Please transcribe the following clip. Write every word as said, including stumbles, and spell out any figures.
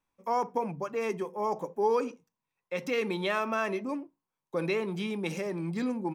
o pom boɗejo o ko ɓooyi ete mi nyamani ɗum ko nden jimi hen ngilngu